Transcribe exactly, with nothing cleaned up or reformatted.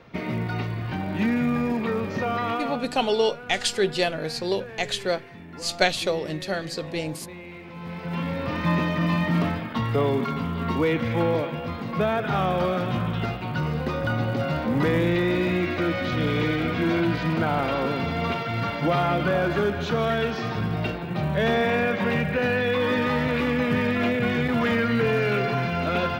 People become a little extra generous, a little extra special in terms of being. Don't wait for that hour. Make the changes now while there's a choice every day. We live a